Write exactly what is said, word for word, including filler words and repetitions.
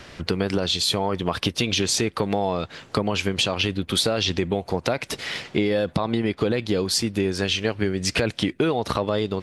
le domaine de la gestion et du marketing, je sais comment euh, comment je vais me charger de tout ça, j'ai des bons contacts. Et euh, parmi mes collègues, il y a aussi des ingénieurs biomédicaux qui, eux, ont travaillé dans